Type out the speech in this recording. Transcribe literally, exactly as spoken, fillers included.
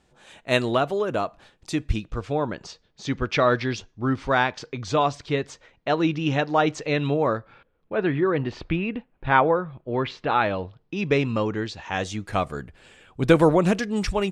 and level it up to peak performance. Superchargers, roof racks, exhaust kits, L E D headlights, and more. Whether you're into speed, power, or style, eBay Motors has you covered. With over one hundred twenty